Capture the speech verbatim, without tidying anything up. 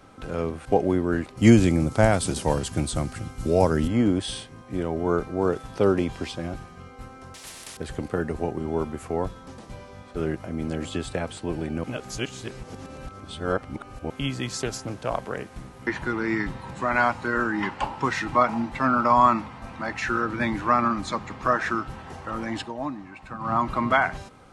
of what we were using in the past as far as consumption. Water use, you know, we're, we're at thirty percent as compared to what we were before. So there, I mean, there's just absolutely no... That's it. Sir. Easy system to operate. Basically, you run out there, you push the button, turn it on, make sure everything's running, it's up to pressure, everything's going, you just turn around and come back.